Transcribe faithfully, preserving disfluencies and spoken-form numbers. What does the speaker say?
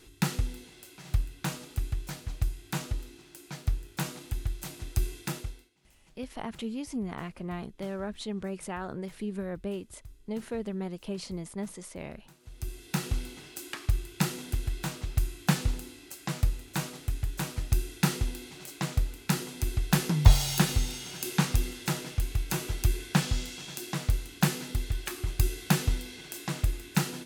If after using the aconite the eruption breaks out and the fever abates, no further medication is necessary.